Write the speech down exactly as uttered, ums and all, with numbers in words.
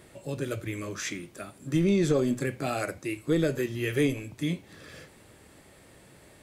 o della prima uscita, diviso in tre parti, quella degli eventi,